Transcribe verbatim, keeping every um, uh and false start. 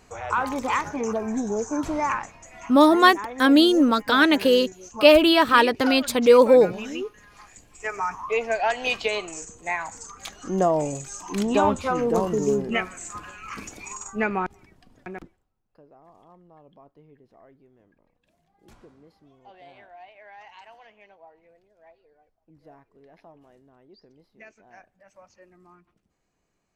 I was just asking, like, you listen to that? Mohammad अमीन मकान खे कहिड़ीअ हालत में छॾियो हो? No, don't you, don't do it. Never mind. Because I'm not about to hear this argument, bro. You could miss me with okay, that. You're right, you're right. I don't want to hear no argument. You're right, you're right. Exactly. That's all I'm like, nah, you could miss me that's with that. that. That's why I said never mind.